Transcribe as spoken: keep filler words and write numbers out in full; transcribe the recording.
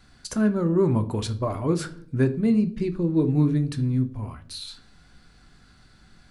This time a rumor goes about that many people were moving to new parts.